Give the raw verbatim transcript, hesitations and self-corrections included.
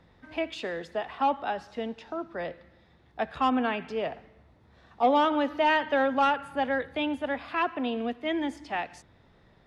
pictures that help us to interpret a common idea. Along with that, there are lots that are things that are happening within this text.